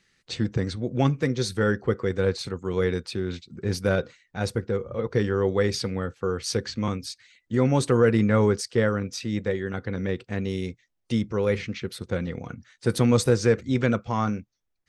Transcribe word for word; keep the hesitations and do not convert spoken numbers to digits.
Two things. One thing, just very quickly, that I sort of related to is, is that aspect of, okay, you're away somewhere for six months. You almost already know it's guaranteed that you're not going to make any deep relationships with anyone. So it's almost as if even upon